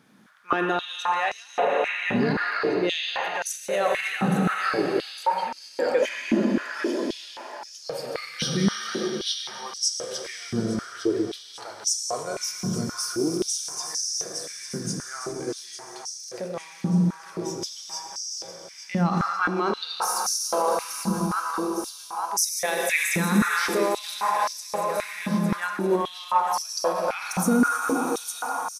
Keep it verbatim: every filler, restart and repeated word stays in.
Mein Name ist Maya. Mir das sehr aufjagen. So die deines Mannes und deines Sohnes erzählt. Genau. Ja, mein Mann ist mein Mann ist ein bisschen mehr als sechs Jahren gestorben. Im Januar zweitausendachtzehn.